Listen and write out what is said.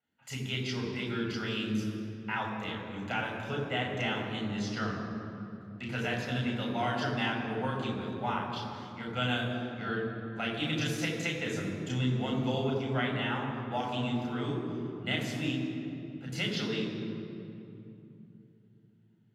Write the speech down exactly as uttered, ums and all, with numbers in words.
to get your bigger dreams out there. You've got to put that down in this journal, because that's going to be the larger map we're working with. Watch. You're going to, you're like, even just take, take this. I'm doing one goal with you right now, walking you through. Next week, potentially,